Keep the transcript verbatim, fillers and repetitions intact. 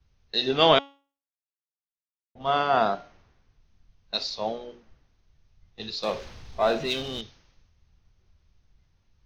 Ele não é uma. É só um. Eles só fazem um.